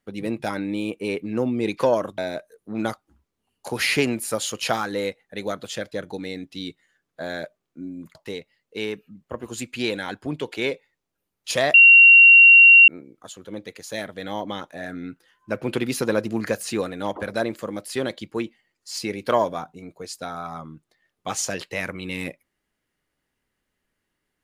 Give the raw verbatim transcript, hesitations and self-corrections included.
di vent'anni e non mi ricordo una coscienza sociale riguardo certi argomenti eh, te, e proprio così piena, al punto che c'è assolutamente che serve, no? Ma ehm, dal punto di vista della divulgazione, no? Per dare informazione a chi poi si ritrova in questa, passa il termine,